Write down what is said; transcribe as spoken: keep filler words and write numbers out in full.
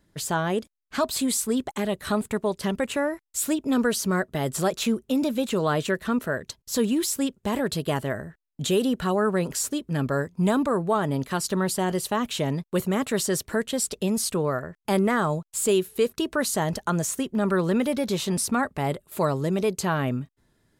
Side helps you sleep at a comfortable temperature. Sleep Number Smart Beds let you individualize your comfort so you sleep better together. J D Power ranks Sleep Number number one in customer satisfaction with mattresses purchased in-store. And now, save fifty percent on the Sleep Number Limited Edition Smart Bed for a limited time.